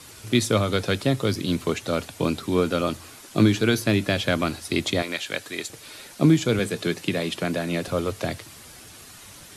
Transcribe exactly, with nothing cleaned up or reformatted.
Visszahallgathatják az infostart pont hu oldalon. A műsor összeállításában Szécsi Ágnes vett részt. A műsorvezetőt Király István Dánielt hallották.